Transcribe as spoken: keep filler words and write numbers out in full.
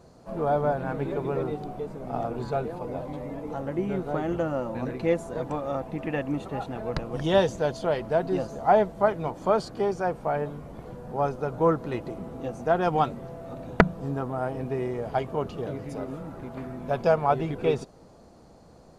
to have an amicable uh, result for that. Already you filed uh, one case about uh, T T D administration about it. Yes, that's right. That is, yes. I have filed, no, first case I filed was the gold plating. Yes. That I won okay. in the uh, in the High Court here itself. That time Adi case.